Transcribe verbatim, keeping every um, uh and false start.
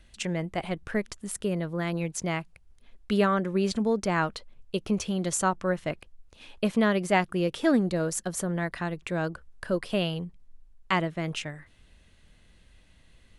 instrument that had pricked the skin of Lanyard's neck. Beyond reasonable doubt, it contained a soporific, if not exactly a killing dose of some narcotic drug, cocaine, at a venture.